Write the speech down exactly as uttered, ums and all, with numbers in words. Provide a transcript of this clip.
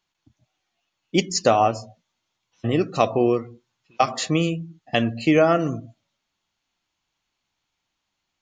It stars Anil Kapoor, Lakshmi and Kiran.